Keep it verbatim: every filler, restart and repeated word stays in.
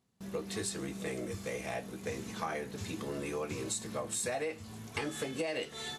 rotisserie thing that they had, but they hired the people in the audience to go set it and forget it.